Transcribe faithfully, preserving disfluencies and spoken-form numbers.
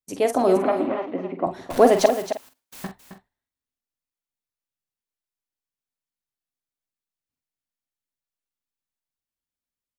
Si quieres como de un programa en específico, puedes echar.